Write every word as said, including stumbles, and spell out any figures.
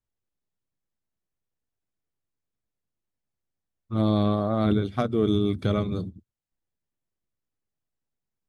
آه، للحد والكلام ده.